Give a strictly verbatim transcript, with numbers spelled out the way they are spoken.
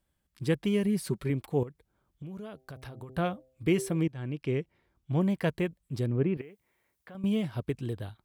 ᱡᱟᱹᱛᱤᱭᱟᱹᱨᱤ supreme court ᱢᱩᱨᱟᱜ ᱠᱟᱛᱷᱟᱜᱚᱴᱟ ᱵᱮᱼᱥᱟᱝᱵᱤᱫᱷᱟᱱᱤᱠ ᱮ ᱢᱚᱱᱮ ᱠᱟᱛᱮᱫ ᱡᱟᱱᱩᱣᱟᱨᱤ ᱨᱮ ᱠᱟᱹᱢᱤᱭ ᱦᱟᱹᱯᱤᱫ ᱞᱮᱫᱟ ᱾